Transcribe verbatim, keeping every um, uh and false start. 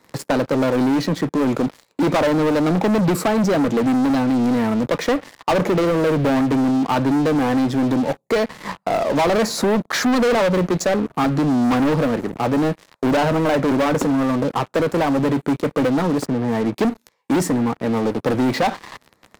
സ്ഥലത്തുള്ള റിലേഷൻഷിപ്പുകൾക്കും ഈ പറയുന്ന പോലെ നമുക്കൊന്നും ഡിഫൈൻ ചെയ്യാൻ പറ്റില്ല ഇത് ഇന്നതാണ് ഇങ്ങനെയാണെന്ന്. പക്ഷെ അവർക്കിടയിലുള്ള ഒരു ബോണ്ടിങ്ങും അതിന്റെ മാനേജ്മെന്റും ഒക്കെ വളരെ സൂക്ഷ്മതയിൽ അവതരിപ്പിച്ചാൽ അതിമനോഹരമായിരിക്കും. അതിന് ഉദാഹരണങ്ങളായിട്ട് ഒരുപാട് സിനിമകളുണ്ട്. അത്തരത്തിൽ അവതരിപ്പിക്കപ്പെടുന്ന ഒരു സിനിമയായിരിക്കും ഈ സിനിമ എന്നുള്ളൊരു പ്രതീക്ഷ.